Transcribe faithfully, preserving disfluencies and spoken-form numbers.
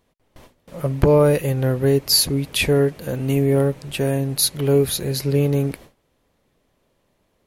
A boy in a red sweatshirt and New York Giants gloves is leaning